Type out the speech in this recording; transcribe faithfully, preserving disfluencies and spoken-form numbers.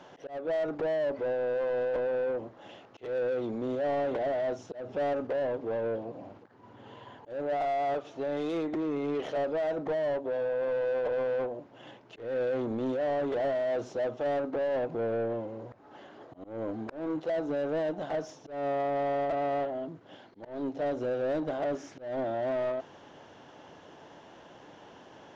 سفر بابا کی میآید سفر بابا رفته ای بی خبر بابا کی میآید سفر بابا منتظرت هستم منتظرت هستم